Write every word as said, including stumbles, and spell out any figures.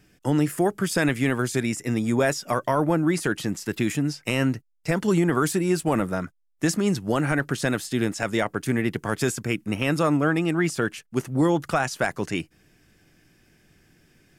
Only four percent of universities in the U S are R one research institutions, and Temple University is one of them. This means one hundred percent of students have the opportunity to participate in hands-on learning and research with world-class faculty.